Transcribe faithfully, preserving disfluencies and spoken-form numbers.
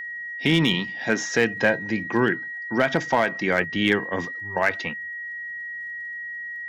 Heaney has said that the group ratified the idea of writing.